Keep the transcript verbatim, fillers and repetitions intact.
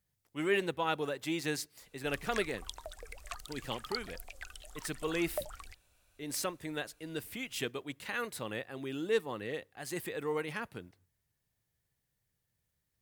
We read in the Bible that Jesus is going to come again, but we can't prove it. It's a belief in something that's in the future, but we count on it and we live on it as if it had already happened.